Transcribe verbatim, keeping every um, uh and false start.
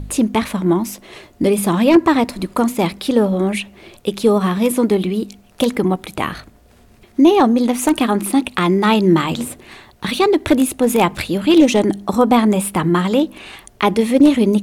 Team Performance, ne laissant rien paraître du cancer qui le ronge et qui aura raison de lui quelques mois plus tard. Né en mille neuf cent quarante-cinq à Nine Miles, rien ne prédisposait a priori le jeune Robert Nesta Marley à devenir une